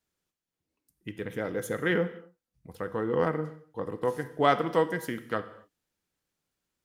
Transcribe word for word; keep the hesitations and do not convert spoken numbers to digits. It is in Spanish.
Y tienes que darle hacia arriba, mostrar código de barra, cuatro toques, cuatro toques, si